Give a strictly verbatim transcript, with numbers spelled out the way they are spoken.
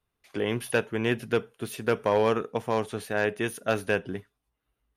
Claims that we need the, to see the power of our societies as deadly.